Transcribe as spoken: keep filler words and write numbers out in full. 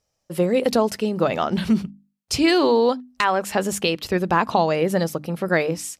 Very adult game going on. Two, Alex has escaped through the back hallways and is looking for Grace.